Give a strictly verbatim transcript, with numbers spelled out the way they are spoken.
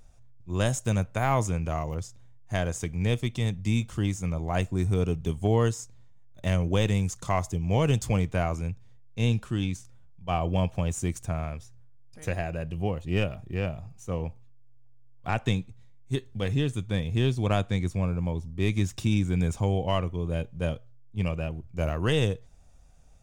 less than one thousand dollars had a significant decrease in the likelihood of divorce, and weddings costing more than twenty thousand dollars increased by one point six times to have that divorce. Yeah, yeah. So I think, but here's the thing. Here's what I think is one of the most biggest keys in this whole article that, that you know, that, that I read.